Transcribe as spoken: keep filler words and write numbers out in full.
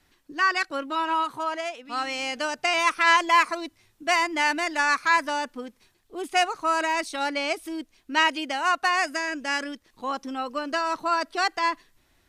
لاله قربان خاله بی دوت حل حوت بندم لحظات بود او سه بخوره شاله سود مجید آپزن درود خاتونا گنده خواهد کتا